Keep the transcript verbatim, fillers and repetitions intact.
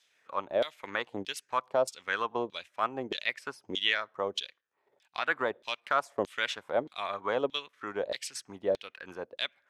on air for making this podcast available by funding the Access Media project. Other great podcasts from Fresh F M are available through the access media dot n z app